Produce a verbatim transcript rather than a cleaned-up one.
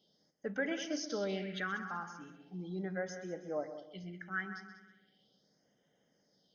The British historian John Bossy, from the University of York, is inclined